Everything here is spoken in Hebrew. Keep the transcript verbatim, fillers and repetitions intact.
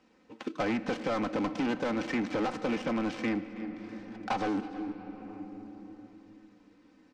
היית שם, אתה מכיר את האנשים, שלחת לשם אנשים, אבל